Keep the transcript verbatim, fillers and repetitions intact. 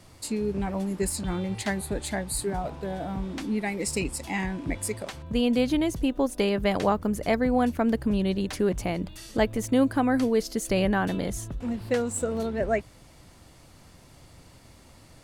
to not only the surrounding tribes, but tribes throughout the um, United States and Mexico. The Indigenous Peoples Day event welcomes everyone from the community to attend, like this newcomer who wished to stay anonymous. It feels a little bit like